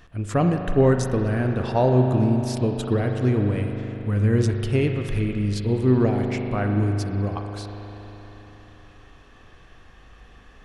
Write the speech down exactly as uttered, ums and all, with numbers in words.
And from it towards the land a hollow glen slopes gradually away, where there is a cave of Hades overarched by woods and rocks.